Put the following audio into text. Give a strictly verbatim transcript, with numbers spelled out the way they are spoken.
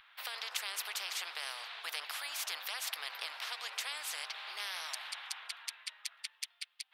Funded transportation bill with increased investment in public transit now.